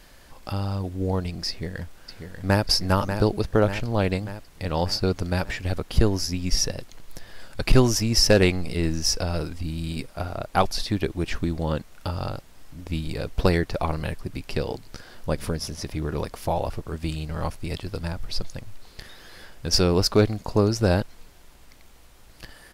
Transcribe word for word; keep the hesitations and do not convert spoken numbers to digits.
Uh, warnings here. here. Map's not map, built with production map, lighting, map, and also map, the map should have a kill Z set. A kill Z setting is uh, the uh, altitude at which we want uh, the uh, player to automatically be killed. Like for instance, if he were to like fall off a ravine or off the edge of the map or something. And so let's go ahead and close that.